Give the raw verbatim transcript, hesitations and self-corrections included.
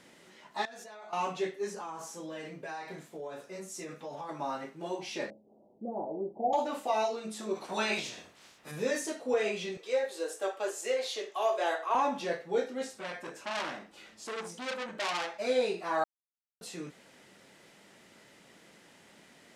as our object is oscillating back and forth in simple harmonic motion. Now, recall the following two equations. This equation gives us the position of our object with respect to time. So it's given by A, our altitude,